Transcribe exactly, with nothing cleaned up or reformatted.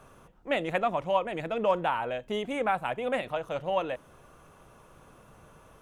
ไม่เห็นมีใครต้องขอโทษไม่เห็นมีใครต้องโดนด่าเลยทีพี่มาสายพี่ก็ไม่เห็นเขาขอโทษเลย